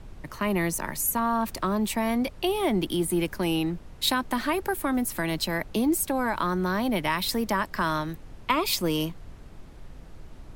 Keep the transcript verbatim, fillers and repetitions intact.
Recliners are soft, on-trend, and easy to clean. Shop the high-performance furniture in-store or online at Ashley dot com. Ashley.